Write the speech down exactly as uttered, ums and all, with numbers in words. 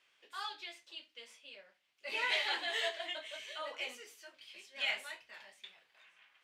It's I'll just keep this here. Yeah. Oh, this is so cute. Really, yes. I like that. I see how it goes.